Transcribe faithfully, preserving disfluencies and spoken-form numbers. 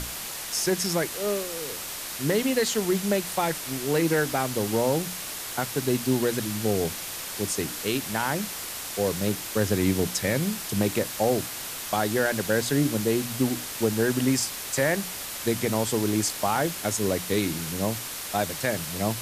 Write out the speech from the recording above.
Six is like, ugh. Maybe they should remake five later down the road after they do Resident Evil, let's say eight, nine, or make Resident Evil ten to make it, oh, by year anniversary, when they do, when they release ten, they can also release five as a like, hey, you know, five and ten, you know?